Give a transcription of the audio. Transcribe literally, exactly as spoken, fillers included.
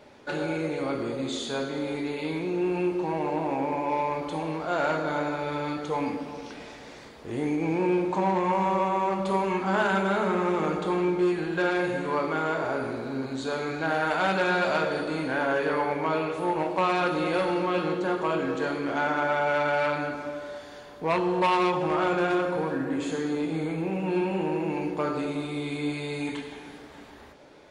وابن السبيل إن كنتم آمنتم إن كنتم آمنتم بالله وما أنزلنا على عبدنا يوم الفرقان يوم التقى الجمعان والله على كل شيء قدير.